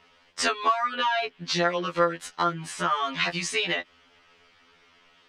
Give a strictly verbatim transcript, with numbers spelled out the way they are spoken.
Tomorrow night, Gerald Levert's Unsung. Have you seen it?